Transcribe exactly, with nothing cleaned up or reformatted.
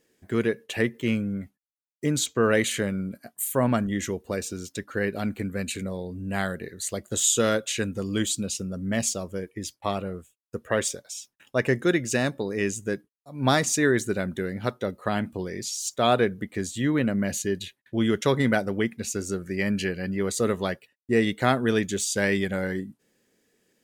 good at taking inspiration from unusual places to create unconventional narratives. Like the search and the looseness and the mess of it is part of the process. Like a good example is that my series that I'm doing, Hot Dog Crime Police, started because you in a message, well, you were talking about the weaknesses of the engine and you were sort of like, yeah, you can't really just say, you know,